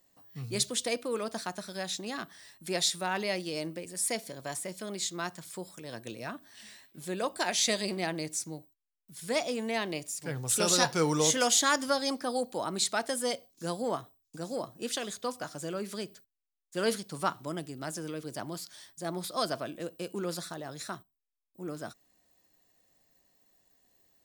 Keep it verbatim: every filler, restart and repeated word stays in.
יש פה שתי פעולות אחת אחרי השנייה, והיא ישבה לעיין באיזה ספר, והספר נשמעת הפוך לרגליה, ולא כאשר עיניה נעצמו, ועיניה נעצמו. כן, שלושה, הפעולות... שלושה דברים קרו פה, המשפט הזה גרוע, גרוע, אי אפשר לכתוב ככה, זה לא עברית. זה לא עברית טובה, בוא נגיד, מה זה זה לא עברית, זה עמוס, זה עמוס עוז, אבל הוא לא זכה לעריכה, הוא לא זכה.